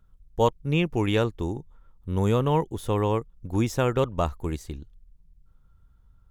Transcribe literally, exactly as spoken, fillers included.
পত্নীৰ পৰিয়ালটো নোয়নৰ ওচৰৰ গুইচাৰ্ডত বাস কৰিছিল।